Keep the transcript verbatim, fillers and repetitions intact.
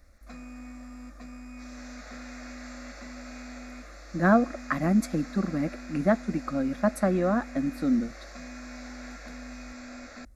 Gaur Arantxa Iturbek gidaturiko irratsaioa entzun dut.